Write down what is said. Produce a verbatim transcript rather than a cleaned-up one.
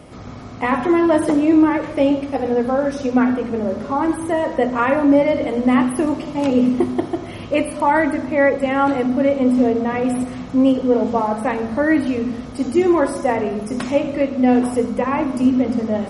After my lesson, you might think of another verse, you might think of another concept that I omitted, and that's okay. It's hard to pare it down and put it into a nice, neat little box. I encourage you to do more study, to take good notes, to dive deep into this.